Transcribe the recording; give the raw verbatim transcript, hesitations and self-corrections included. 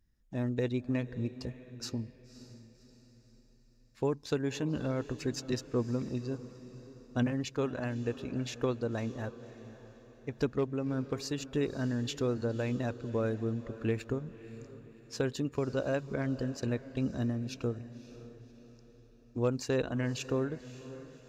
and reconnect with soon. Fourth solution uh, to fix this problem is uh, uninstall and reinstall the Line app. If the problem uh, persists, uninstall the Line app by going to Play Store, searching for the app and then selecting uninstall. Once uh, uninstalled,